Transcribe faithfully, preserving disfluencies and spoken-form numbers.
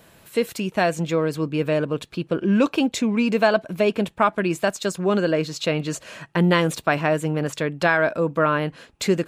fifty thousand euros will be available to people looking to redevelop vacant properties. That's just one of the latest changes announced by Housing Minister Darragh O'Brien to the